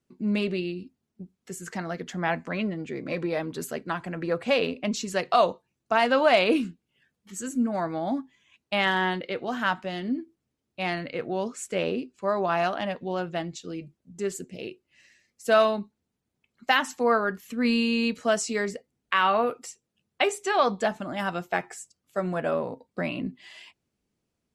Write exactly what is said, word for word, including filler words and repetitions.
maybe this is kind of like a traumatic brain injury. Maybe I'm just like not going to be okay. And she's like, oh, by the way, this is normal and it will happen and it will stay for a while and it will eventually dissipate. So fast forward three plus years out, I still definitely have effects from widow brain.